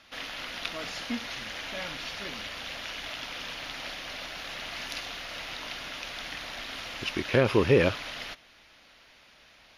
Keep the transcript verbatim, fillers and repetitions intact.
by scooting downstream. Just be careful here.